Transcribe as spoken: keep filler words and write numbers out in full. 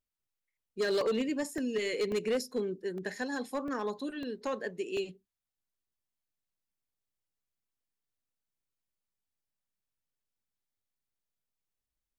يلا قولي لي بس ال- النجريسكو ندخلها الفرن على طول تقعد قد ايه؟